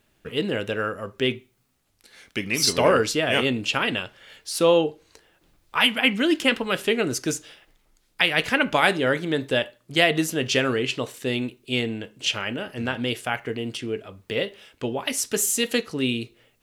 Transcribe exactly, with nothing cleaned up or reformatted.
in there that are, are big, big names stars, yeah, yeah, in China. So I I really can't put my finger on this because I, I kind of buy the argument that, yeah, it isn't a generational thing in China, and that may factor into it a bit. But why specifically